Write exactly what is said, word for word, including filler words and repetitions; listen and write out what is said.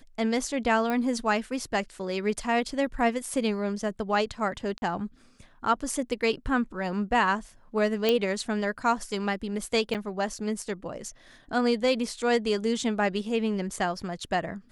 and Mister Dowler and his wife respectfully retired to their private sitting rooms at the White Hart Hotel, opposite the great pump room, Bath, where the waiters, from their costume, might be mistaken for Westminster boys, only they destroyed the illusion by behaving themselves much better.